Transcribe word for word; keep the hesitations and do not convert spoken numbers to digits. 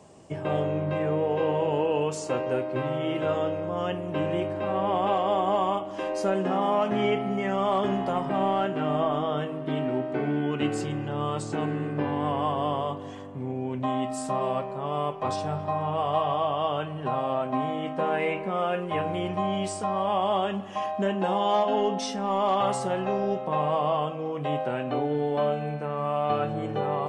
Ihang Diyos at dakilang manlilikha, sa langit niyang tahanan, pinupurit sinasamba. Ngunit sa kapasyahan, langit ay kanyang nilisan. Nanaog siya sa lupa, ngunit ano ang dahilan?